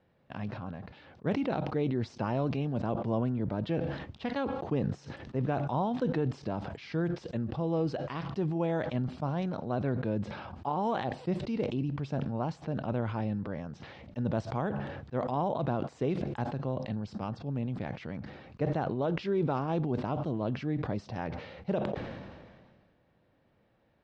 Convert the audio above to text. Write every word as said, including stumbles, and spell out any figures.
Iconic. Ready to upgrade your style game without blowing your budget? Check out Quince. They've got all the good stuff, shirts and polos, activewear, and fine leather goods, all at fifty to eighty percent less than other high-end brands. And the best part? They're all about safe, ethical, and responsible manufacturing. Get that luxury vibe without the luxury price tag. Hit up